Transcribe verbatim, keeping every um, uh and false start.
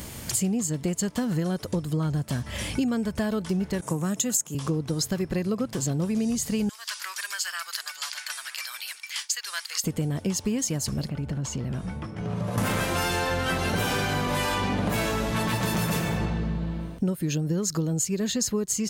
Цени за децата велат од владата. И мандатарот Димитар Ковачевски го достави предлогот за нови министри и новата програма за работа на владата на Македонија. Следуваат вестите на Ес Би Ес, јас сум Маргарита Василева. Нов Южен Велс го лансираше својот систем